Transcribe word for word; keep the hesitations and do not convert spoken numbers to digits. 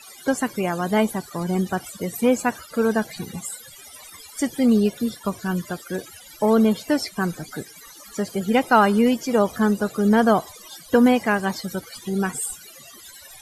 ヒット作や話題作を連発する制作プロダクションです。堤幸彦監督、大根仁監督、そして平川雄一郎監督などヒットメーカーが所属しています。